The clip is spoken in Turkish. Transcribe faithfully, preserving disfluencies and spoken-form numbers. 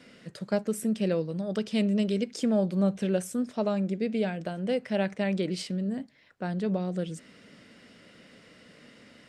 E, tokatlasın Keloğlan'ı. O da kendine gelip kim olduğunu hatırlasın falan gibi bir yerden de karakter gelişimini bence bağlarız.